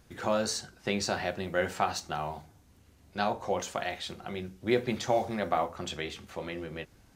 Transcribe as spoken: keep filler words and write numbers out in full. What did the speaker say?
because things are happening very fast now. Now calls for action. I mean, we have been talking about conservation for many, many minutes.